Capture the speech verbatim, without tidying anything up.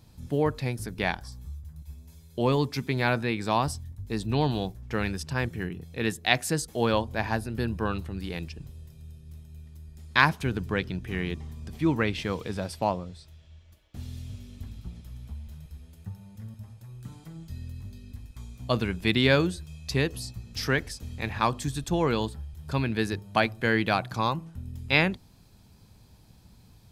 four tanks of gas. Oil dripping out of the exhaust is normal during this time period. It is excess oil that hasn't been burned from the engine. After the braking period, the fuel ratio is as follows. Other videos, tips, tricks, and how-to tutorials, come and visit bikeberry dot com and